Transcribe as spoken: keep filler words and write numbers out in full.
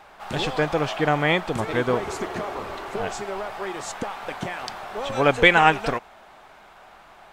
Adesso tenta lo schienamento, ma credo eh. ci vuole ben altro.